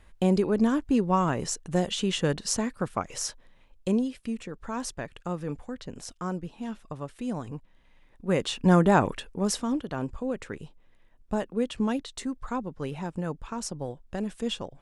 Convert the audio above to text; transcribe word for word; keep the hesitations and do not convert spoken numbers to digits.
and it would not be wise that she should sacrifice any future prospect of importance on behalf of a feeling which, no doubt, was founded on poetry, but which might too probably have no possible beneficial